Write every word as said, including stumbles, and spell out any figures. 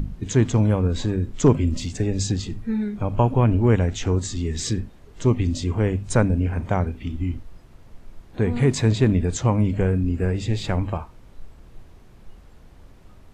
最重要的是作品集这件事情，嗯，然后包括你未来求职也是，作品集会占了你很大的比率，对，可以呈现你的创意跟你的一些想法。